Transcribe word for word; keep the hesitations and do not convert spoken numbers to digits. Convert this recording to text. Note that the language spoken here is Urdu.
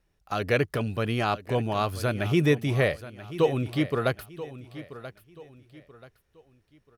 اگر کمپنی آپ کو معاوضہ نہیں دیتی ہے تو ان کی پروڈکٹ